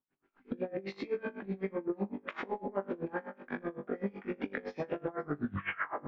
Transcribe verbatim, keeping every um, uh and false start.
La visió del primer volum fou guardonada amb el Premi Crític Estela d'Or.